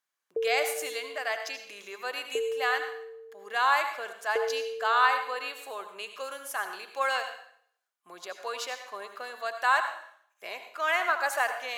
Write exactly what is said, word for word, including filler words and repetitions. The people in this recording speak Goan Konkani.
गॅस सिलिंडराची डिलिव्हरी दितल्यान पुराय खर्चाची काय बरी फोडणी करून सांगली पळय. म्हजे पयशे खंय खंय वतात तें कळ्ळें म्हाका सारकें.